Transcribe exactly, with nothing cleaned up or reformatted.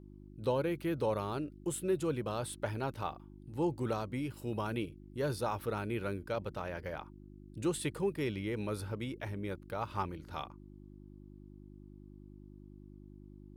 دورے کے دوران اس نے جو لباس پہنا تھا وہ گلابی خوبانی یا زعفرانی رنگ کا بتایا گیا، جو سکھوں کے لیے مذہبی اہمیت کا حامل تھا۔